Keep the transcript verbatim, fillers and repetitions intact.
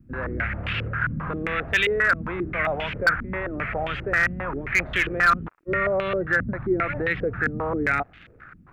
तो चलिए अभी थोड़ा वॉक करके पहुँचते हैं वॉकिंग स्ट्रीट में हम। तो जैसा कि आप देख सकते हो यहाँ